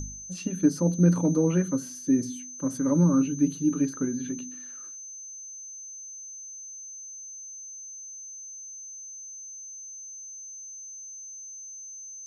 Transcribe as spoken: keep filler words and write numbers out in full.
et sans te mettre en danger. Enfin, c'est su- enfin, c'est vraiment un jeu d'équilibriste, quoi, les échecs.